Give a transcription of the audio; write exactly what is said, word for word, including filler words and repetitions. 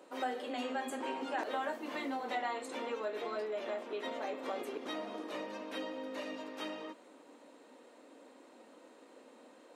बल्कि नहीं बन सकती क्योंकि lot of people know that I used to play volleyball like I played five consecutive